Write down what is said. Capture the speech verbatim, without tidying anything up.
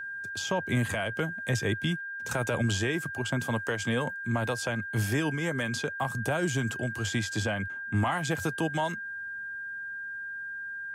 S A P ingrijpen, S A P. Het gaat daar om zeven procent van het personeel, maar dat zijn veel meer mensen, achtduizend om precies te zijn. Maar, zegt de topman,